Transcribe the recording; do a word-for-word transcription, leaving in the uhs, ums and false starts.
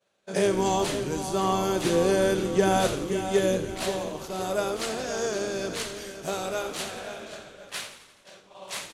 امام رضا دلگرمی آخرمه حرم